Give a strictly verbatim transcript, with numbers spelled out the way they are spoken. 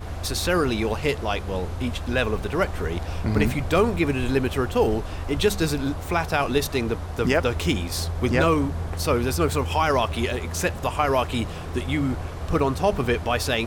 necessarily you'll hit like well each level of the directory, mm-hmm. but if you don't give it a delimiter at all, it just is flat out listing the the, yep. the keys with yep. no so there's no sort of hierarchy except the hierarchy that you put on top of it by saying